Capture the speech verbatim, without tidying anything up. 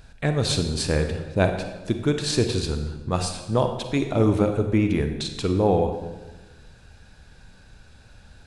Emerson said that the good citizen must not be over-obedient to law.